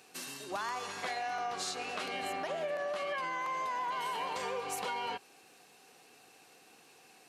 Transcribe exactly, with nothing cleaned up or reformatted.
White girl, she's made